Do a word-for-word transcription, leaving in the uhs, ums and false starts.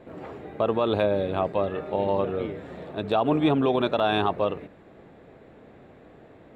परवल है यहाँ पर और जामुन भी हम लोगों ने कराए हैं यहाँ पर।